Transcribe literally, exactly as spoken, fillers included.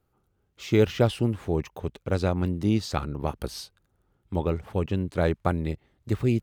شیر شاہ سُند فوج کھوت رضامندی سان واپس، مۅغل فوجن ترایہِ پننہِ دِفٲعی